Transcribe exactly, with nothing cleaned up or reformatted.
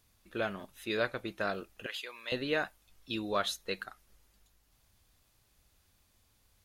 Altiplano, Ciudad Capital, Región Media y Huasteca.